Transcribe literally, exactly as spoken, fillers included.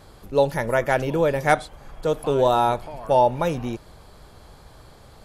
ลงแข่งรายการนี้ด้วยนะครับเจ้าตัวฟอร์มไม่ดี